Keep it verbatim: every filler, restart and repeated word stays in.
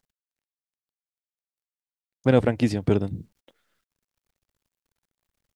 Bueno, franquicia, perdón.